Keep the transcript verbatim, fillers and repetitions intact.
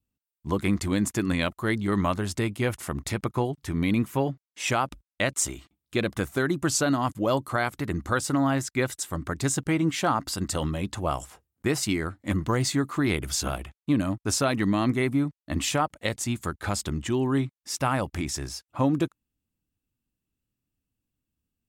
Looking to instantly upgrade your Mother's Day gift from typical to meaningful? Shop Etsy. Get up to thirty percent off well-crafted and personalized gifts from participating shops until May twelfth. This year, embrace your creative side. You know, the side your mom gave you. And shop Etsy for custom jewelry, style pieces, home decor.